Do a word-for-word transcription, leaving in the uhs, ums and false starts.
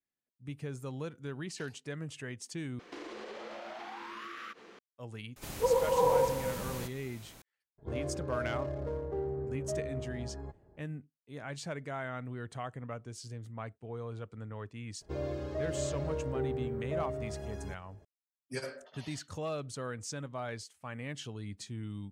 because the lit- the research demonstrates too, elite, specializing at an early age, leads to burnout, leads to injuries. And yeah, I just had a guy on, we were talking about this, his name's Mike Boyle, he's up in the Northeast. There's so much money being made off these kids now. Yeah. That these clubs are incentivized financially to